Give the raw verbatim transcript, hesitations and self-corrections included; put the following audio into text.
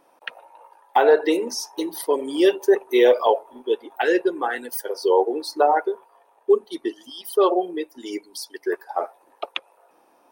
Allerdings informierte er auch über die allgemeine Versorgungslage und die Belieferung mit Lebensmittelkarten.